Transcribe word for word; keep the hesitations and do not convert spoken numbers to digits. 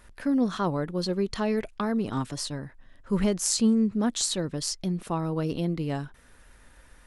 Colonel Howard was a retired Army officer who had seen much service in faraway India.